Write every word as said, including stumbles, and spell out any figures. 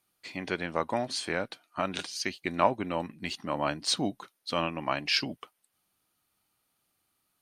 hinter den Waggons fährt, handelt es sich genau genommen nicht mehr um einen Zug, sondern um einen Schub.